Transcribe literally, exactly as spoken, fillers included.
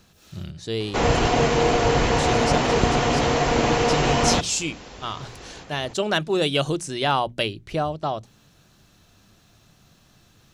嗯，所以学生上课今天继续啊，但中南部的游子要北漂到。